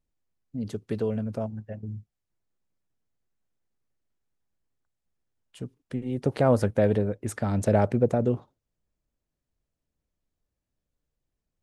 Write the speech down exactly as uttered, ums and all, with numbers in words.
नहीं, चुप्पी तोड़ने में तो आना चाहिए। चुप्पी तो क्या हो सकता है फिर? इसका आंसर आप ही बता दो।